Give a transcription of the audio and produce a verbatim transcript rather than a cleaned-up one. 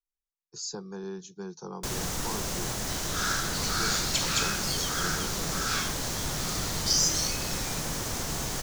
Issemmi lill-ġbien tal-ambjent Malti